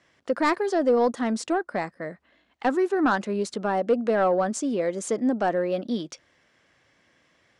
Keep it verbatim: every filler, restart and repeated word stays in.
The crackers are the old-time stork cracker. Every Vermonter used to buy a big barrel once a year to sit in the buttery and eat.